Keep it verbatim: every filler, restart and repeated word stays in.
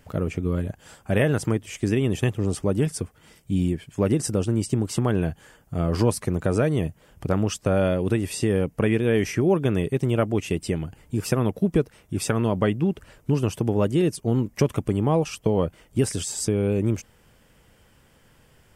короче говоря. А реально, с моей точки зрения, начинать нужно с владельцев, и владельцы должны нести максимально э, жесткое наказание, потому что вот эти все проверяющие органы, это не рабочая тема. Их все равно купят, их все равно обойдут. Нужно, чтобы владелец, он четко понимал, что если с ним...